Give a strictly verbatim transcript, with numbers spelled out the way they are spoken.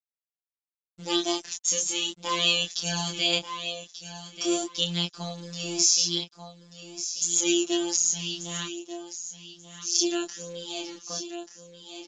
長く続いた影響で空気が混入し、水道水が白く見えること。